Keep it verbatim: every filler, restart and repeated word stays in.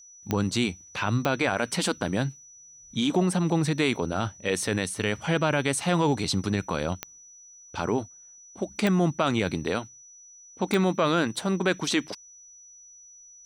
뭔지 단박에 알아채셨다면 이공삼공 세대이거나 에스엔에스를 활발하게 사용하고 계신 분일 거예요. 바로 포켓몬빵 이야기인데요. 포켓몬빵은 천구백구십구